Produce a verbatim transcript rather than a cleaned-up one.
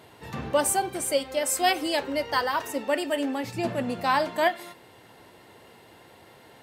बसंत सेकिया स्वयं ही अपने तालाब से बड़ी बड़ी मछलियों को निकाल कर